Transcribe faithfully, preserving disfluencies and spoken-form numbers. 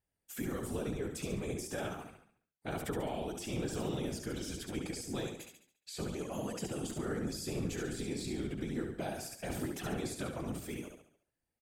Fear of letting your teammates down. After all, a team is only as good as its weakest link. So you owe it to those wearing the same jersey as you to be your best every time you step on the field.